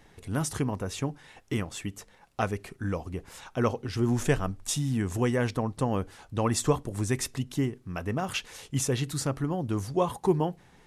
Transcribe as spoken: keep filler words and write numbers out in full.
l'instrumentation et ensuite avec l'orgue. Alors, je vais vous faire un petit voyage dans le temps, dans l'histoire pour vous expliquer ma démarche. Il s'agit tout simplement de voir comment